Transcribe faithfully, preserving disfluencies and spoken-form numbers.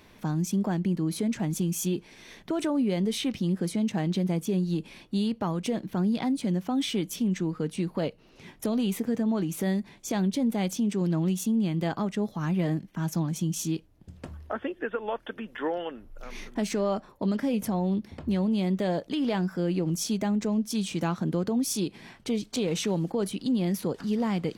防新冠病毒宣传信息。多种语言的视频和宣传正在建议以保证防疫安全的方式庆祝和聚会。总理斯科特·莫里森向正在庆祝农历新年的澳洲华人发送了信息。他说，我们可以从牛年的力量和勇气当中汲取到很多东西，这这也是我们过去一年所依赖的